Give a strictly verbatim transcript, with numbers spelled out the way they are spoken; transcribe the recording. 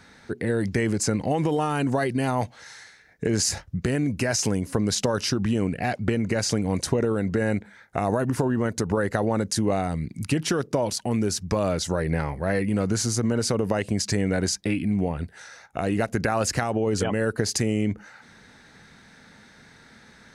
Eric Davidson. On the line right now is Ben Goessling from the Star Tribune, at Ben Goessling on Twitter. And Ben, uh, right before we went to break, I wanted to um, get your thoughts on this buzz right now, right? You know, this is a Minnesota Vikings team that is eight and one. Uh, you got the Dallas Cowboys, yep. America's team.